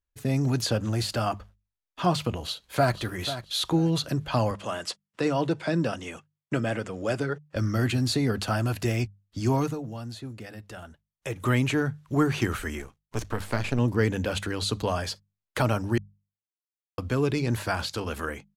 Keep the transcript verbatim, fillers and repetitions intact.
Thing would suddenly stop. Hospitals, factories, schools, and power plants, they all depend on you. No matter the weather, emergency, or time of day, you're the ones who get it done. At Grainger, we're here for you with professional-grade industrial supplies. Count on reliability and fast delivery.